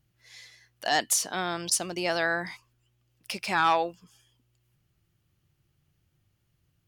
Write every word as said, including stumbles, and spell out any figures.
that um, some of the other cacao